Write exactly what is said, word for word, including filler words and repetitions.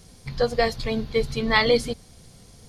Tractos gastrointestinales y